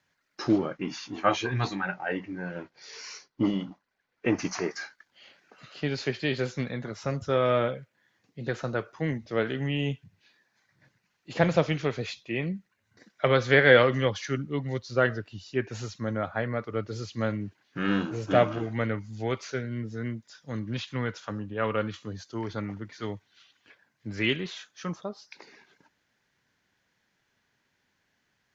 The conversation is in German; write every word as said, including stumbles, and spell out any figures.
Pur ich. Ich war schon immer so meine eigene Identität. Okay, das verstehe ich. Das ist ein interessanter, interessanter Punkt, weil irgendwie, ich kann das auf jeden Fall verstehen, aber es wäre ja irgendwie auch schön, irgendwo zu sagen, so, okay, hier, das ist meine Heimat oder das ist mein, Hm, das ist da, wo hm. meine Wurzeln sind und nicht nur jetzt familiär oder nicht nur historisch, sondern wirklich so seelisch schon fast.